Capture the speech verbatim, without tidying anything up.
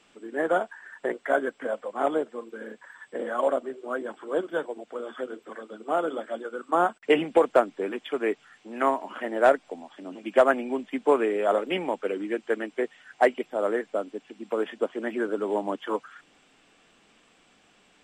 primera, en calles peatonales donde eh, ahora mismo hay afluencia, como puede ser en Torres del Mar, en la calle del Mar. Es importante el hecho de no generar, como se nos indicaba, ningún tipo de alarmismo, pero evidentemente hay que estar alerta ante este tipo de situaciones y desde luego hemos hecho